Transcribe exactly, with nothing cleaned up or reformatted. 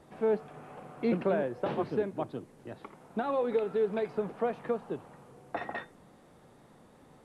First eclairs, that was simple. Button, yes. Now what we've got to do is make some fresh custard.